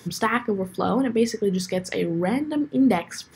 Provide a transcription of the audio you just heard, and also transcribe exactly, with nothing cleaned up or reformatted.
Stack Overflow, and it basically just gets a random index